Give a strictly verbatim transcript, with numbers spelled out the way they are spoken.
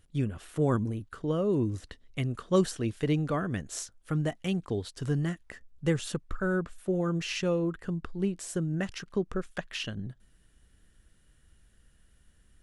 uniformly clothed in closely fitting garments from the ankles to the neck. Their superb form showed complete symmetrical perfection.